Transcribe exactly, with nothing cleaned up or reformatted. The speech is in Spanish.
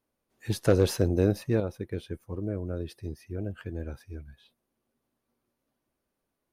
Esta descendencia hace que se forme una distinción en generaciones.